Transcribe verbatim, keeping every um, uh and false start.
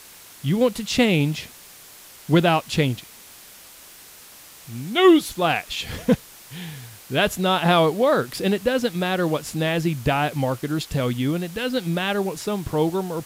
You want to change without changing. Newsflash! That's not how it works. And it doesn't matter what snazzy diet marketers tell you, and it doesn't matter what some program or